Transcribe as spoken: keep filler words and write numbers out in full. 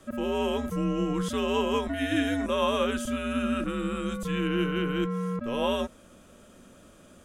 丰富生命来世界。当